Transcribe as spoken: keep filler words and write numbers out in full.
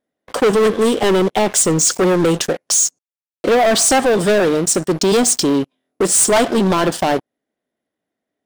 Equivalently, and an X-in-square matrix. There are several variants of the D S T with slightly modified